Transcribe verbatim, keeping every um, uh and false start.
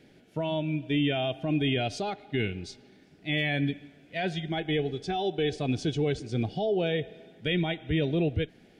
from the, uh, from the uh, sock goons. And as you might be able to tell based on the situations in the hallway, they might be a little bit